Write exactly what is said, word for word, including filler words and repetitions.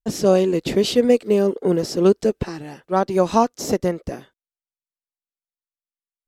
Soy Latricia McNeil, una saluta para Radio Hot setenta.